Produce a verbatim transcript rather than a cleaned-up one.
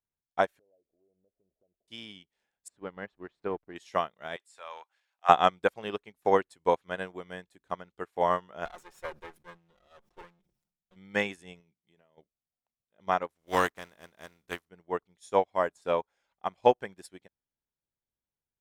I feel like we're missing some key swimmers. We're still pretty strong, right? So uh, I'm definitely looking forward to both men and women to come and perform. Uh, as I said, they've been uh, putting amazing, you know, amount of work, and, and, and they've been working so hard. So I'm hoping this weekend